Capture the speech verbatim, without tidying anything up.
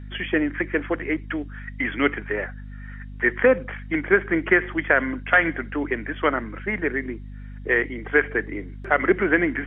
in Section forty-eight two is not there. The third interesting case which I'm trying to do, and this one I'm really, really uh, interested in, I'm representing this